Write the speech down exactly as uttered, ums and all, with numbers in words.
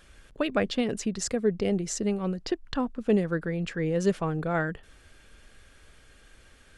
Quite by chance, he discovered Dandy sitting on the tip-top of an evergreen tree as if on guard.